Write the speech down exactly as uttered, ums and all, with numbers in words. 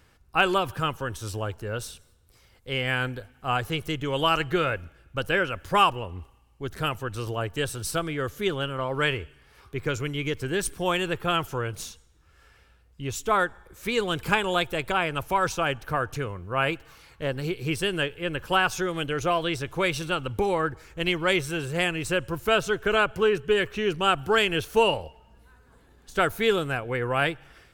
I love conferences like this, and uh, I think they do a lot of good, but there's a problem with conferences like this, and some of you are feeling it already, because when you get to this point of the conference, you start feeling kind of like that guy in the Far Side cartoon, right? And he, he's in the in the classroom, and there's all these equations on the board, and he raises his hand, and he said, "Professor, could I please be excused? My brain is full." Start feeling that way, right?